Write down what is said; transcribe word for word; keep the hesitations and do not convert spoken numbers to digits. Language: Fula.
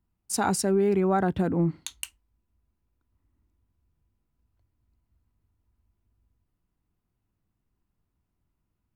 Asawere warata ɗo.